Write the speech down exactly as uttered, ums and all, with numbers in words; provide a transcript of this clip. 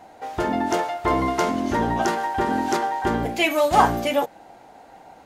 But they roll up. They don't.